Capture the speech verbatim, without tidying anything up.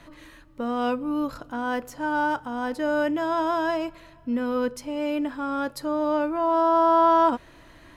Baruch atah Adonai noten haTorah